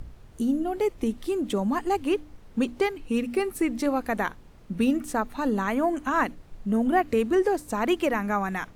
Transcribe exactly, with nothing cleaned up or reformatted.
ᱤᱧ ᱱᱚᱸᱰᱮ ᱛᱤᱠᱤᱱ ᱡᱚᱢᱟᱜ ᱞᱟᱹᱜᱤᱫ ᱢᱤᱫᱴᱟᱝ ᱦᱤᱨᱠᱟᱹᱧ ᱥᱤᱨᱡᱟᱹᱣ ᱟᱠᱟᱫᱟ ᱾ ᱵᱤᱱ ᱥᱟᱯᱷᱟ ᱞᱟᱭᱚᱝ ᱟᱨ ᱱᱳᱝᱨᱟ ᱴᱮᱵᱤᱞ ᱫᱚ ᱥᱟᱹᱨᱤᱜᱮ ᱨᱟᱸᱜᱟᱣᱟᱱᱟᱜ ᱾